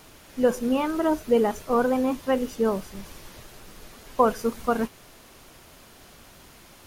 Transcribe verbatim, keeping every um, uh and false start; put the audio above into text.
Los miembros de las órdenes religiosas, por sus correspondientes